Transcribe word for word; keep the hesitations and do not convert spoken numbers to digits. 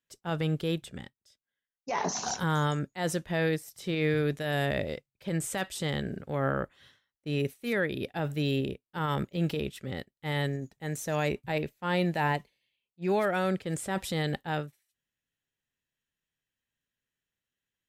of engagement. Yes. Um, as opposed to the conception or the theory of the um, engagement. And and so I, I find that your own conception of